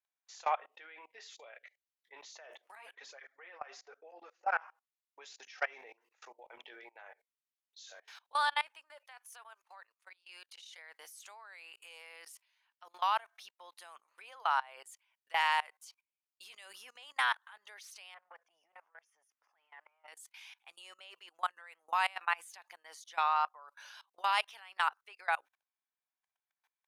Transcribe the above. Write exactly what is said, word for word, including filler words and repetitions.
started doing this work instead, right? Because I realised that all of that was the training for what I'm doing now. So well, and I think that that's so important for you to share this story. Is a lot of people don't realize that, you know, you may not understand what the universe's plan is, and you may be wondering, why am I stuck in this job, or why can I not figure out